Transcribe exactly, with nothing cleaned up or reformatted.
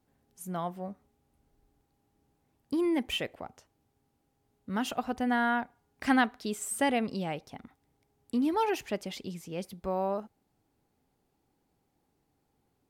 Znowu. Inny przykład. Masz ochotę na kanapki z serem i jajkiem. I nie możesz przecież ich zjeść, bo